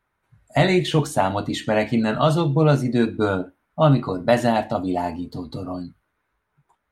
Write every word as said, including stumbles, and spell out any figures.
Elég sok számot ismerek innen azokból az időkből, amikor bezárt a világítótorony.